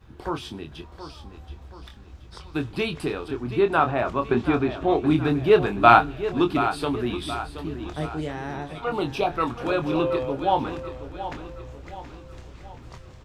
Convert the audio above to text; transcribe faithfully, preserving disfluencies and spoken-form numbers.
personages. The details that we did not have up until this point we've been given by looking at some of these. Like, yeah. Remember in chapter number twelve we looked at the woman.